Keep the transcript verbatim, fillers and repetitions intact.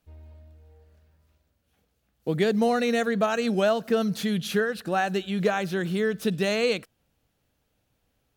Well, good morning, everybody. Welcome to church. Glad that you guys are here today.